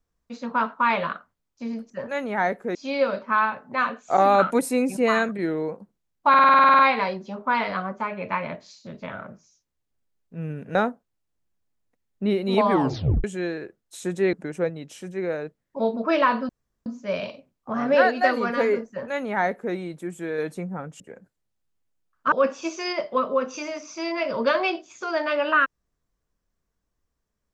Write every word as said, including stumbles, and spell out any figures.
就是坏坏了，就是指那你还可以，鸡肉它那翅呃，膀不新已经坏鲜，比如，坏了，已经坏了，然后再给大家吃这样子。嗯，那你你比如我就是吃这个，比如说你吃这个我不会拉肚子诶，我还啊，没有那那遇到过你可以，拉肚子。那你还可以就是经常吃。啊，我其实我我其实吃那个我刚刚跟你说的那个辣。